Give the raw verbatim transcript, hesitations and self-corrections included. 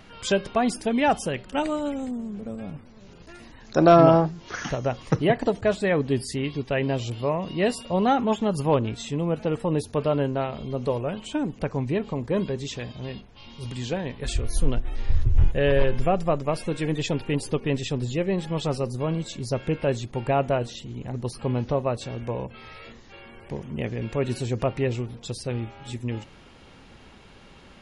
Przed państwem Jacek. Brawo, brawo. Tada. No, tada. Jak to w każdej audycji tutaj na żywo jest, ona można dzwonić. Numer telefonu jest podany na, na dole. Trzeba taką wielką gębę dzisiaj, ale zbliżenie, ja się odsunę. E, dwa dwa dwa, sto dziewięćdziesiąt pięć, sto pięćdziesiąt dziewięć. Można zadzwonić i zapytać i pogadać i albo skomentować, albo po, nie wiem, powiedzieć coś o papieżu. Czasami dziwnie